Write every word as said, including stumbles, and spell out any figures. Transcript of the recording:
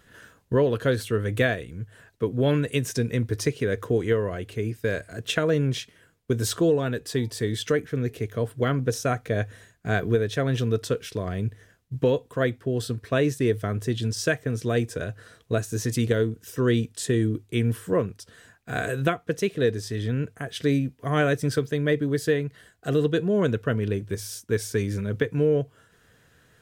roller coaster of a game. But one incident in particular caught your eye, Keith. A, a challenge with the scoreline at two two, straight from the kickoff. Wan-Bissaka uh, with a challenge on the touchline. But Craig Pawson plays the advantage, and seconds later, Leicester City go three two in front. Uh, that particular decision actually highlighting something maybe we're seeing a little bit more in the Premier League this this season, a bit more